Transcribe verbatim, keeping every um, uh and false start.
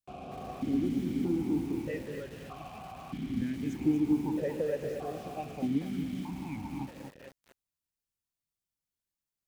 That is critical for paper registration and for you.